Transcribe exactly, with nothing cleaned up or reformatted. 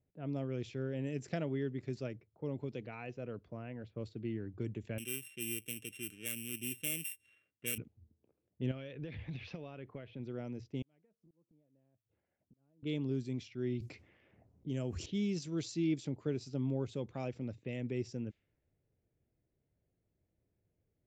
I'm not really sure. And it's kind of weird because, like, quote unquote, the guys that are playing are supposed to be your good defenders. So you would think that you'd run your defense. But, you know, there, there's a lot of questions around this team. I guess looking at Nash, nine game losing streak, you know, he's received some criticism more so probably from the fan base than the